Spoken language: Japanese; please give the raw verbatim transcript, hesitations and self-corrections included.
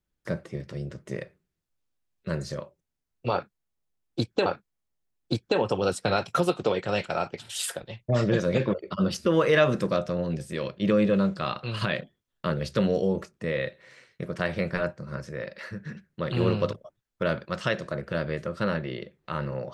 かっていうと、インドって、なんでしょまあ、言っても、言っても友達かなって、家族とはいかないかなって感じですかね。う。なんでですか結構、あの、人を選ぶとかだと思うんですよ。いろいろなんか、うん。はい、あの、人も多くて、結構大変かなって話で、まあ、うヨーロッパとん。か比べ、まあ、タイとかに比べるとかなり、あの、